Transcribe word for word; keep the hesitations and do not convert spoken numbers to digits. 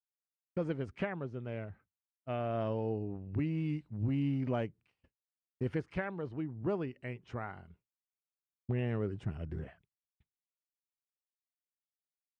because if it's cameras in there, uh, we we like if it's cameras, we really ain't trying. We ain't really trying to do that.